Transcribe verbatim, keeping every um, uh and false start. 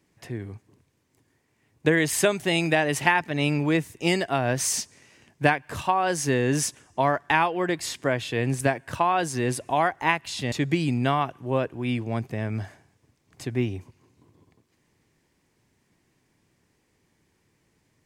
too. There is something that is happening within us that causes our outward expressions, that causes our action to be not what we want them to be.